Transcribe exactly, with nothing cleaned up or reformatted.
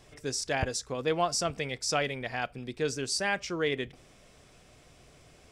the status quo. They want something exciting to happen because they're saturated